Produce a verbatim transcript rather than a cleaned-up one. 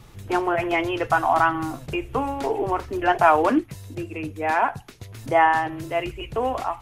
yang mulai nyanyi depan orang itu umur sembilan tahun di gereja. Dan dari situ